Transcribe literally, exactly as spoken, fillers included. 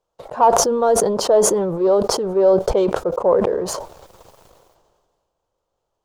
Katsuma's interest in reel-to-reel tape recorders.